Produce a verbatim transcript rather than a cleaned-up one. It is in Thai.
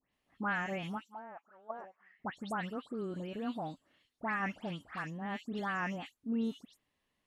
มาแรงมากๆเพราะว่าปัจจุบันก็คือในเรื่องของการแข่งขันกีฬาเนี่ยมี